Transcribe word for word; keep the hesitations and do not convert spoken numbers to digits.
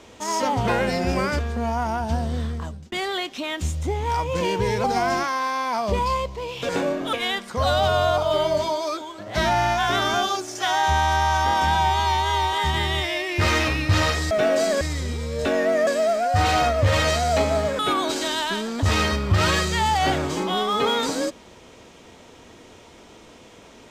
Subverting my pride. I really can't stay. Now, baby, look out. Baby, it's cold outside. Oh, God. Oh, God.